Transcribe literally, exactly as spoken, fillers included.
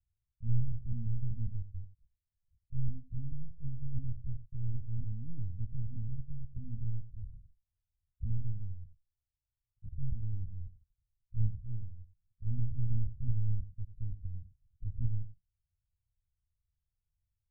May it can never be different. And, and not a very much this story only you, because you wake up and you go, ah, another day. I can't believe this. I'm poor. I'm not living up to my own expectations. It's my